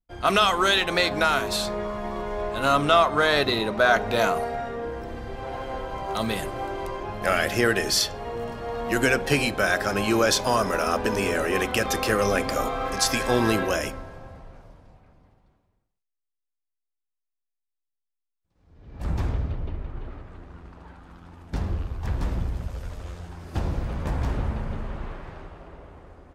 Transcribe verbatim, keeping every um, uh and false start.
I'm not ready to make nice, and I'm not ready to back down. I'm in. All right, here it is. You're gonna piggyback on a U S armored op in the area to get to Kirilenko. It's the only way.